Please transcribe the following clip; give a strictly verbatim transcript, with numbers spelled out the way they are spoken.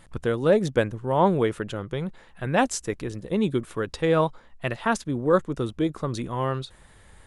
but their legs bend the wrong way for jumping, and that stick isn't any good for a tail, and it has to be worked with those big clumsy arms.